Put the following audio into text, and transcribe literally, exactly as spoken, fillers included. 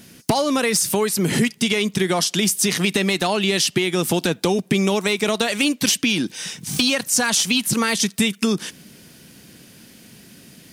Palmares von unserem heutigen Interviewgast liest sich wie der Medaillenspiegel von den Doping-Norweger oder Winterspiel. vierzehn Schweizer Meistertitel,